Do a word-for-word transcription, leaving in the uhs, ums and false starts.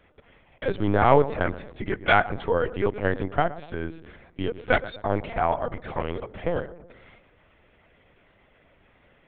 As we now attempt to get back into our ideal parenting practices, the effects on Cal are becoming apparent.